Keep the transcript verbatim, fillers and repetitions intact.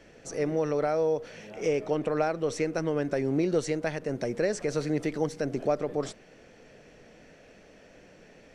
Hemos logrado eh, controlar doscientos noventa y un mil doscientos setenta y tres, que eso significa un setenta y cuatro por ciento.